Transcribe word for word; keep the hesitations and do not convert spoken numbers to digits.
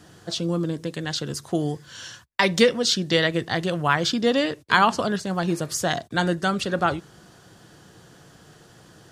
touching women and thinking that shit is cool. I get what she did. I get I get why she did it. I also understand why he's upset. Now the dumb shit about you